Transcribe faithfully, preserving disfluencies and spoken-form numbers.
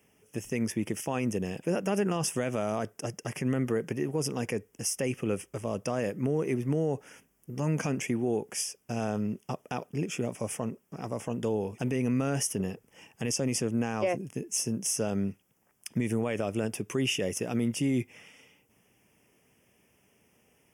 the things we could find in it. But that, that didn't last forever. I, I I can remember it, but it wasn't like a, a staple of, of our diet. More, it was more long country walks um, up out literally out of our front out of our front door and being immersed in it. And it's only sort of now yeah. that since um, moving away that I've learned to appreciate it. I mean, do you?